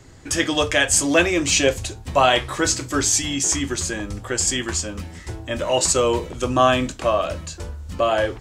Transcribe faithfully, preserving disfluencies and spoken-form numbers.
Take a look at Selenium Shift by Christopher C. Severson, Chris Severson, and also The Mind Pod by